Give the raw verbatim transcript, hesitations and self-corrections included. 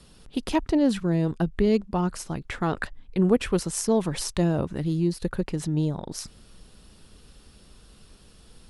He kept in his room a big box-like trunk in which was a silver stove that he used to cook his meals.